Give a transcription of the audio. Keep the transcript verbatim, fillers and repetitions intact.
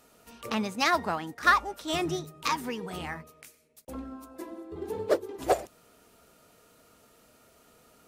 and is now growing cotton candy everywhere.